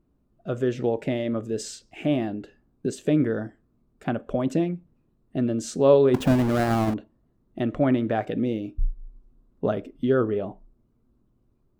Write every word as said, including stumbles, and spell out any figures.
a visual came of this hand, this finger, kind of pointing, and then slowly turning around and pointing back at me, like, you're real.